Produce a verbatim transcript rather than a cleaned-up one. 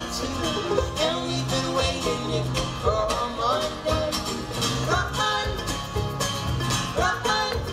And we've been waiting for a Monday.